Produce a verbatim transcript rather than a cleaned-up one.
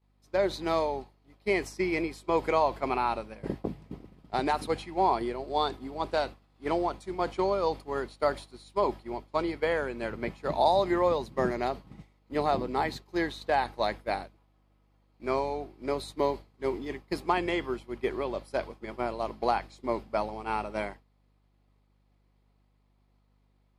So there's no, you can't see any smoke at all coming out of there. And that's what you want. You don't want, you want that, you don't want too much oil to where it starts to smoke. You want plenty of air in there to make sure all of your oil is burning up. And you'll have a nice clear stack like that. No, no smoke, no, you know, because my neighbors would get real upset with me if I had a lot of black smoke bellowing out of there.